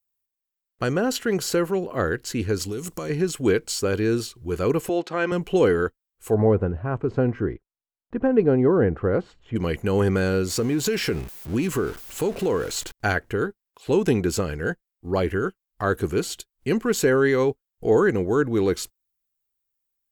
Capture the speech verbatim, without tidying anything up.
By mastering several arts, he has lived by his wits, that is, without a full-time employer, for more than half a century. Depending on your interests, you might know him as a musician, weaver, folklorist, actor, clothing designer, writer, archivist, impresario, or, in a word we'll explain,